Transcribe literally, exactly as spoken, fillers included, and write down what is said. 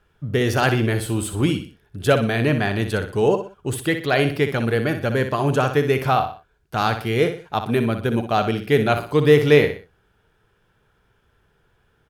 بیزاری محسوس ہوئی جب میں نے مینیجر کو اس کے کلائنٹ کے کمرے میں دبے پاؤں جاتے دیکھا تاکہ اپنے مدمقابل کے نرخ کو دیکھ لے۔